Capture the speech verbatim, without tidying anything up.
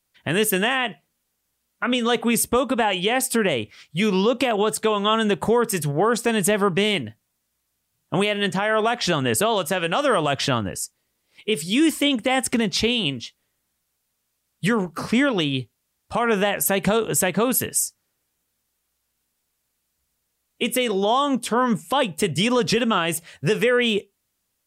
and this and that. I mean, like we spoke about yesterday, you look at what's going on in the courts, it's worse than it's ever been. And we had an entire election on this. Oh, let's have another election on this. If you think that's going to change, you're clearly part of that psycho- psychosis. It's a long-term fight to delegitimize the very